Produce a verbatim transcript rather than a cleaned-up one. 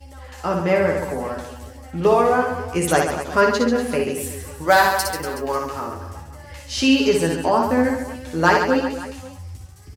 AmeriCorps. Laura is like a punch in the face, wrapped in a warm hug. She is an author, lightweight,